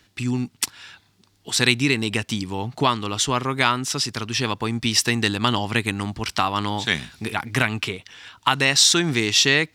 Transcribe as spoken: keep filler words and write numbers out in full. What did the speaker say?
più, oserei dire negativo, quando la sua arroganza si traduceva poi in pista in delle manovre che non portavano sì. granché. Adesso invece